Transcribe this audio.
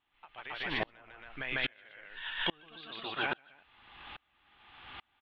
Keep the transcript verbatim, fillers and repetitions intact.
Aparece una maker.